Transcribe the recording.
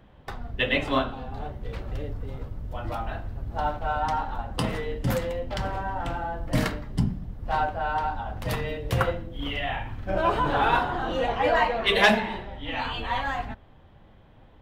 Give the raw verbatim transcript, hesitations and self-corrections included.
The next one. One round นะ Ta ta te te ta te ta ta te te. Yeah. Yeah, I like it. It has. Yeah. I like.